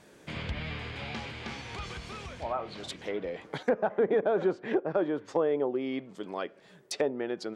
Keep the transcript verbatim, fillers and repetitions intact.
Well, that was just a payday. I mean, that was just that was just playing a lead for like ten minutes and